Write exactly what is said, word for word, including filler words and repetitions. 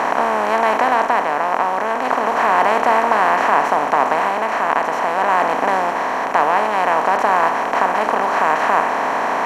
เอ่อยังไงก็แล้วแต่เดี๋ยวเราเอาเรื่องที่คุณลูกค้าได้แจ้งมาค่ะส่งต่อไปให้นะคะอาจจะใช้เวลานิดนึงแต่ว่ายังไงเราก็จะทำให้คุณลูกค้าค่ะ